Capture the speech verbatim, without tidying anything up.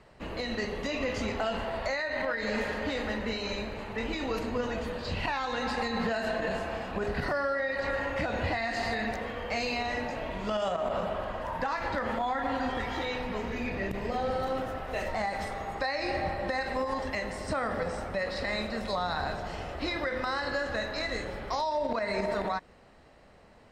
in the dignity of every human being, that he was willing to challenge injustice with courage, compassion, and love. Doctor Martin Luther King believed in love that acts, faith that moves, and service that changes lives. He reminded us that it is always the right